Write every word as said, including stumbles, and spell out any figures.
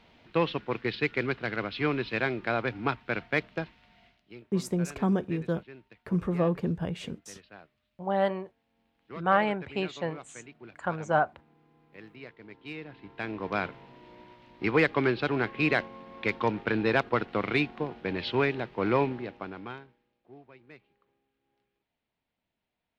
porque sé que nuestras grabaciones serán cada vez más perfectas. These things come at you that can provoke impatience. When my impatience comes up, y voy a comenzar una gira que comprenderá Puerto Rico, Venezuela, Colombia, Panamá, Cuba y México.